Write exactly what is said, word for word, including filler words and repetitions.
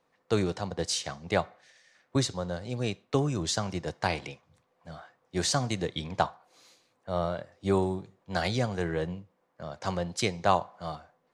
都有他们的强调。为什么呢？因为都有上帝的带领啊，有上帝的引导。呃，有哪一样的人啊，他们见到啊，